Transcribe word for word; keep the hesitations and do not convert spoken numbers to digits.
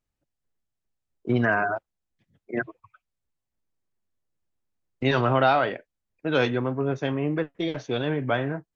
Y nada, y no, y no mejoraba ya. Entonces yo me puse a hacer mis investigaciones, mis vainas,